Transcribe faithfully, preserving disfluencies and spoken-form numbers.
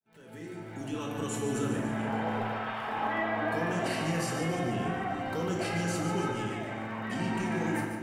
Vy udělat pro svou zemi. Konečně svobodní, konečně svobodní. Díky